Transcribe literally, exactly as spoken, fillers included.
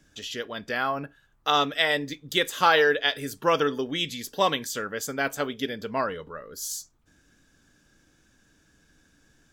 shit went down, um, and gets hired at his brother Luigi's plumbing service, and that's how we get into Mario Bros.